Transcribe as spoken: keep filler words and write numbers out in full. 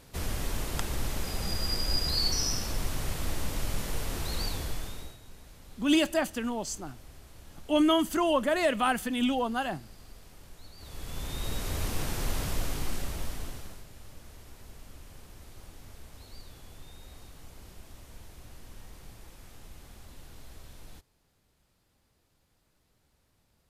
Gå och leta efter en åsna. Om någon frågar er varför ni lånar den,